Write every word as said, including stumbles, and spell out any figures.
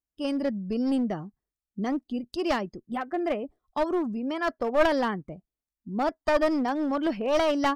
ಕೇಂದ್ರದ ಬಿಲ್ನಿಂದ ನಂಗ್ ಕಿರ್ಕಿರಿ ಆಯ್ತು ಯಾಕಂದ್ರೆ ಅವ್ರು ವಿಮೆನ ತಗೊಳಲ್ಲ ಅಂತೆ. ಮತ್ತದನ್ ನಂಗ್ ಮೊದ್ಲು ಹೇಳೇ ಇಲ್ಲ.